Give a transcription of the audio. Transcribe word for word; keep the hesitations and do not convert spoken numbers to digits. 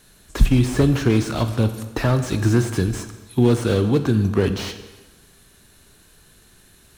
The few centuries of the town's existence, it was a wooden bridge.